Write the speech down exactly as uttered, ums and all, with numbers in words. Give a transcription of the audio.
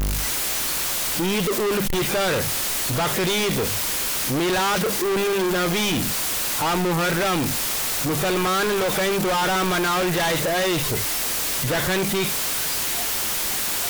ईद उल फितर, बकरीद, मिलाद उल नबी आ मुहर्रम मुसलमान लोकनि द्वारा मनाओल जाइत अछि, जखन कि